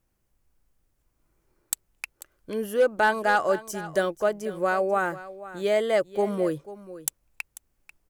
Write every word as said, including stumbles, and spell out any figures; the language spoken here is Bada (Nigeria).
Nzue banga oti dan Cote d'Ivoire wa yɛlɛ komoe.